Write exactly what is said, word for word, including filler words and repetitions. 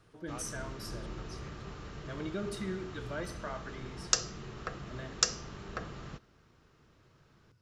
Open sound settings. Now when you go to device properties, and then